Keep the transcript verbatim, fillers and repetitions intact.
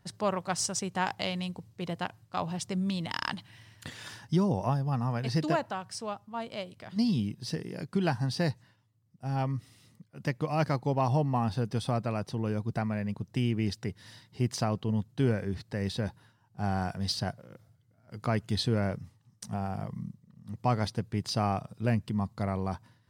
jos porukassa sitä ei niinku pidetä kauheasti minään. Joo, aivan. aivan. Että tuetaanko sua vai eikö? Niin, se, kyllähän se, ähm, teikö aika kova homma on se, että jos ajatellaan, että sulla on joku tämmöinen niinku tiiviisti hitsautunut työyhteisö, ää, missä kaikki syö ää, pakastepizzaa lenkkimakkaralla